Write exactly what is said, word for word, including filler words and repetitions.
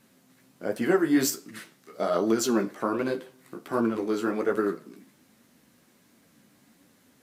Uh, if you've ever used uh, alizarin permanent, or permanent alizarin, whatever